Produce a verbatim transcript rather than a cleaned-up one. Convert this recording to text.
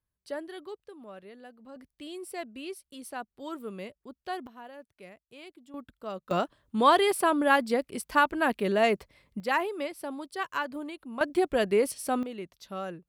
चन्द्रगुप्त मौर्य लगभग तीन सए बीस ईसा पूर्व मे उत्तर भारतकेँ एकजुट कऽ कऽ मौर्य साम्राज्यक स्थापना कयलथि जाहिमे समूचा आधुनिक मध्य प्रदेश सम्मिलित छल।